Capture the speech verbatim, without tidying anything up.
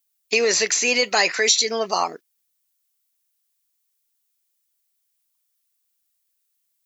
He was succeeded by Christian Levard.